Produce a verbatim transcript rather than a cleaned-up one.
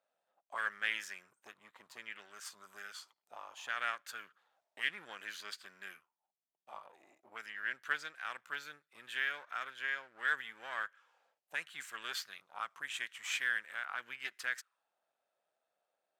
are amazing that you continue to listen to this. Uh, shout out to anyone who's listening new. Uh, whether you're in prison, out of prison, in jail, out of jail, wherever you are, thank you for listening. I appreciate you sharing. I, I, we get texts